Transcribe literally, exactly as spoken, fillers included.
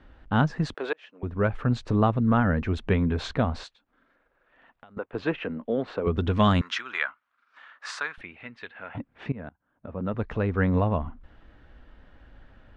as his position with reference to love and marriage was being discussed, and the position also of the divine Julia, Sophie hinted her fear of another clavering lover.